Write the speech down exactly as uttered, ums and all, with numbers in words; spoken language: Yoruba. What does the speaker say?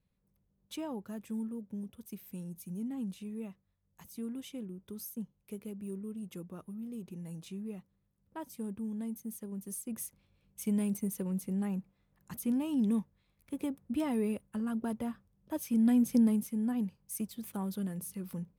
jẹ́ ọ̀gágun ológun tó ti fẹ̀yìntì ní Nàìjíríà àti olóṣèlú tó sìn gẹ́gẹ́ bí olórí ìjọba orílẹ̀-èdè Nàìjíríà láti ọdún nineteen seventy-six sí nineteen seventy-nine àti lẹ́yìn náà gẹ́gẹ́ bí ààrẹ alágbádá láti nineteen ninety-nine sí two thousand seven.